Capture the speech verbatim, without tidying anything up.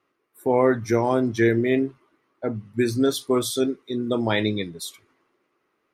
for John Jermyn, a businessperson in the mining industry.